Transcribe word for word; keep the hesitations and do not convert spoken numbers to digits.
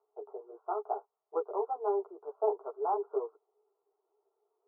Temisaka, with over ninety percent of landfills